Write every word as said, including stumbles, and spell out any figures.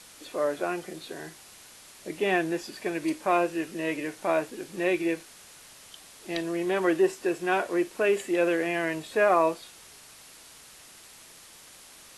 as far as I'm concerned. Again, this is going to be positive, negative, positive, negative. And remember, this does not replace the other Aron cells.